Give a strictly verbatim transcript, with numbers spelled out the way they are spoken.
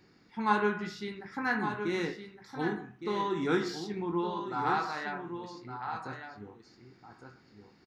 평화를 주신 하나님께 더욱더 열심으로 나아가야 하는 것이 맞았지요.